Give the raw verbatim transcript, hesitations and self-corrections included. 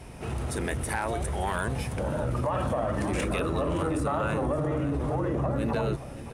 It's a metallic orange. You can get a little on the side. Windows.